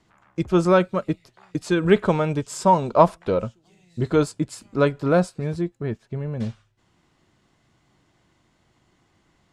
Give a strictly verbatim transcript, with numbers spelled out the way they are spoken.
it was like my, it. It's a recommended song after, because it's like the last music. Wait, give me a minute.